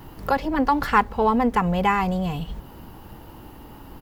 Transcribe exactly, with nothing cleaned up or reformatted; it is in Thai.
ก็ที่มันต้องคัดเพราะว่ามันจำไม่ได้นี่ไง